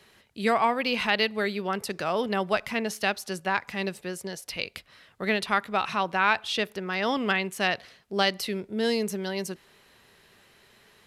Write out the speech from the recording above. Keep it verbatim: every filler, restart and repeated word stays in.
You're already headed where you want to go. Now, what kind of steps does that kind of business take? We're going to talk about how that shift in my own mindset led to millions and millions of